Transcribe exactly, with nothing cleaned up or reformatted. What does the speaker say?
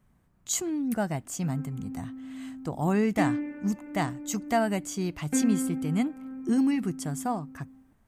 춤과 같이 만듭니다. 또 얼다, 웃다, 죽다와 같이 받침이 있을 때는 음을 붙여서 각